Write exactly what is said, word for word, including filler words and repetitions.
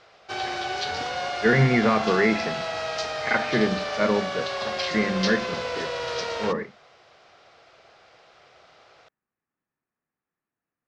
During these operations, captured and scuttled the Austrian merchant ship Satori.